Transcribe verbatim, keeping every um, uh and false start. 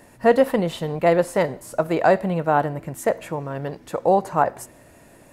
Her definition gave a sense of the opening of art in the conceptual moment to all types